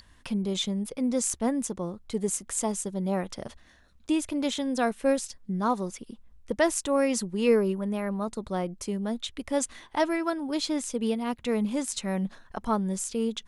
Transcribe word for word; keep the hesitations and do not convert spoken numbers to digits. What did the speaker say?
conditions indispensable to the success of a narrative. These conditions are first, novelty. The best stories weary when they are multiplied too much because everyone wishes to be an actor in his turn upon the stage.